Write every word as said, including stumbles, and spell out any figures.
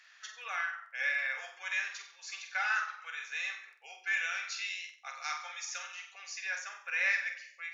particular, é, ou perante o sindicato, por exemplo, ou perante a, a comissão de conciliação prévia que foi